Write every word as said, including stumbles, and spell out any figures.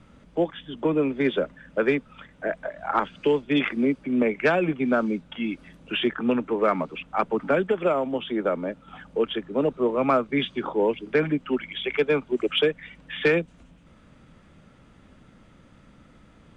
box της Golden Visa. Δηλαδή αυτό δείχνει τη μεγάλη δυναμική του συγκεκριμένου προγράμματος. Από την άλλη πλευρά όμως είδαμε ότι το συγκεκριμένο πρόγραμμα δυστυχώς δεν λειτουργήσε και δεν δούλεψε σε